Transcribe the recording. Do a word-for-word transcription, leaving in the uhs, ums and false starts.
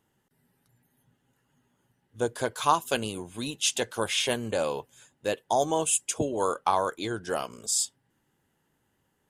The cacophony reached a crescendo that almost tore our eardrums.